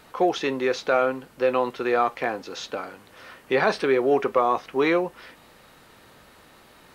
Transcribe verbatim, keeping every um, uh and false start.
coarse India stone, then onto the Arkansas stone. It has to be a water bathed wheel.